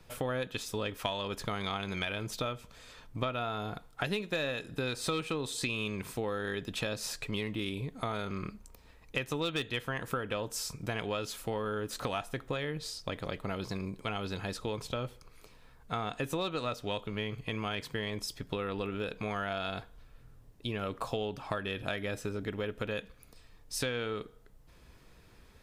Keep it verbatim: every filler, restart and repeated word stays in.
for it, just to like follow what's going on in the meta and stuff. But uh, I think that the social scene for the chess community, um, it's a little bit different for adults than it was for Scholastic players. Like like when I was in when I was in high school and stuff, uh, it's a little bit less welcoming in my experience. People are a little bit more, uh, you know, cold-hearted, I guess is a good way to put it. So